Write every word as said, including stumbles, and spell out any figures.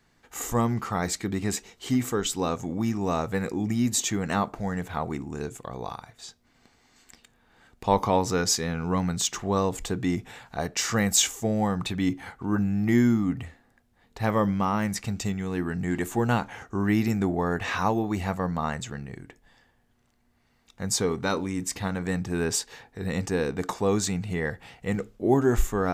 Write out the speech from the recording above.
from Christ because he first loved, we love, and it leads to an outpouring of how we live our lives. Paul calls us in Romans twelve to be uh, transformed, to be renewed, to have our minds continually renewed. If we're not reading the Word, how will we have our minds renewed? And so that leads kind of into this, into the closing here. In order for